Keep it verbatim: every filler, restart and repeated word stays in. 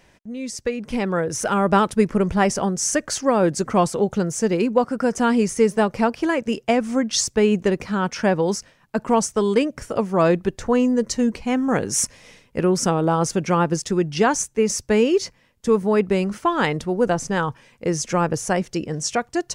New speed cameras are about to be put in place on six roads across Auckland City. Waka Kotahi says they'll calculate the average speed that a car travels across the length of road between the two cameras. It also allows for drivers to adjust their speed to avoid being fined. Well, with us now is driver safety instructor